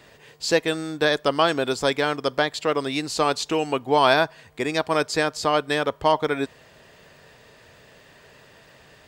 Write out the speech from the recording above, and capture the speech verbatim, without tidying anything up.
Second at the moment as they go into the back straight on the inside, Storm Maguire. Getting up on its outside now to pocket it.